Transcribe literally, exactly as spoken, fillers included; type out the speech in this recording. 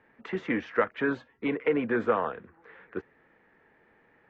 tissue structures in any design.